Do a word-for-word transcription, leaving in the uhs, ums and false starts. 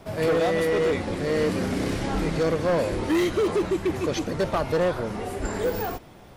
Ε, ε, ε, Γιώργο, είκοσι πέντε παντρεύομαι.